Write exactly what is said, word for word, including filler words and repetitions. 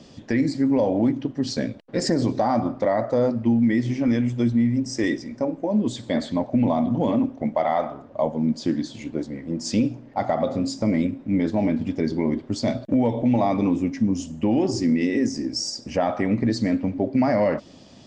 três vírgula oito por cento. Esse resultado trata do mês de janeiro de dois mil e vinte e seis. Então, quando se pensa no acumulado do ano, comparado ao volume de serviços de dois mil e vinte e cinco, acaba tendo-se também o mesmo aumento de três vírgula oito por cento. O acumulado nos últimos doze meses já tem um crescimento um pouco maior,